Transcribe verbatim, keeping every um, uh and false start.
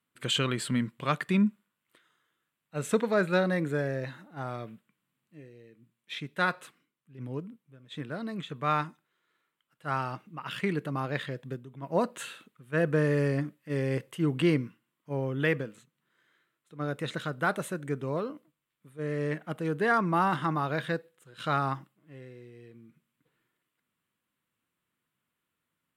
להתקשר ליישומים פרקטיים. אז Supervised Learning זה שיטת לימוד ב-Machine Learning, שבה אתה מאכיל את המערכת בדוגמאות ובתיוגים או labels. זאת אומרת, יש לך דאטה סט גדול, ואתה יודע מה המערכת צריכה